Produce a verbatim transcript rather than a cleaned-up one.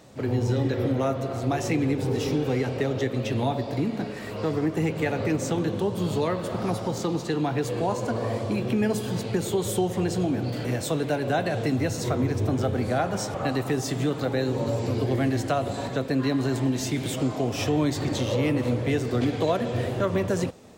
Previsão de acumulados mais cem milímetros de chuva aí até o dia vinte e nove, trinta, que obviamente requer a atenção de todos os órgãos para que nós possamos ter uma resposta e que menos pessoas sofram nesse momento. É, solidariedade é atender essas famílias que estão desabrigadas, né? A Defesa Civil, através do, do governo do estado, já atendemos os municípios com colchões, kit higiene, limpeza, dormitório, e obviamente as